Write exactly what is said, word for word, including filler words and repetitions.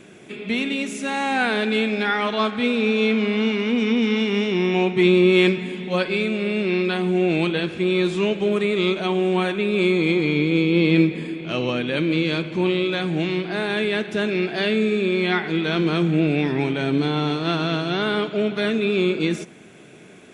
بلسان عربي مبين وإنه لفي زبر الأولين أولم يكن لهم آية أن يعلمه علماء بني إسرائيل